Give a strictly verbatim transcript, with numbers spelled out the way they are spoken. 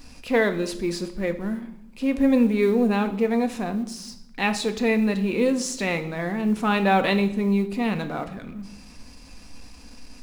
Care of this piece of paper. Keep him in view without giving offense. Ascertain that he is staying there, and find out anything you can about him.